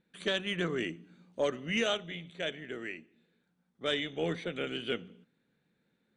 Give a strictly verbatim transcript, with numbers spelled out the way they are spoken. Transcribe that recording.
carried away, or we are being carried away by emotionalism.